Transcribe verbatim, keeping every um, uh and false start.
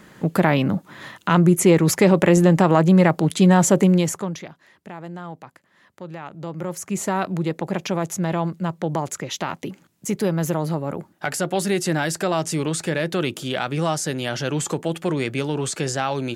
Ukrajinu. Ambície ruského prezidenta Vladimíra Putina sa tým neskončia. Práve naopak. Podľa Dombrovskisa bude pokračovať smerom na pobaltské štáty. Citujeme z rozhovoru. Ak sa pozriete na eskaláciu ruskej retoriky a vyhlásenia, že Rusko podporuje bieloruské záujmy,